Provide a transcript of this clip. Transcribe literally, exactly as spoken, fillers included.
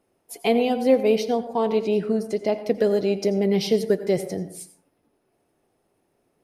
any observational quantity whose detectability diminishes with distance.